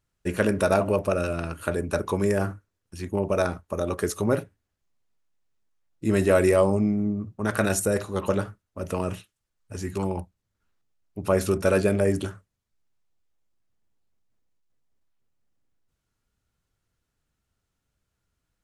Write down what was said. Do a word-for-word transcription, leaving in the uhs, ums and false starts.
y calentar agua para calentar comida, así como para, para lo que es comer. Y me llevaría un, una canasta de Coca-Cola para tomar, así como, como para disfrutar allá en la isla.